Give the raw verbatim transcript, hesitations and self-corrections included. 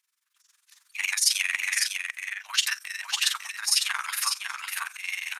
E aí assim, é, assim, é, mostra, mostra muito assim a família, é,